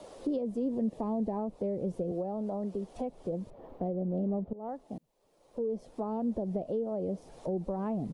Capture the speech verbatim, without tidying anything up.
He has even found out there is a well-known detective by the name of Larkin, who is fond of the alias O'Brien.